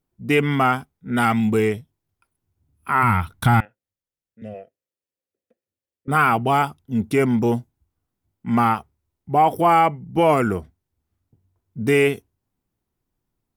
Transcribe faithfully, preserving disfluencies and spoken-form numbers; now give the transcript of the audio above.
dị mma na mgbe a ka nọ na-agba nke mbụ ma gbakwa bọọlụ dị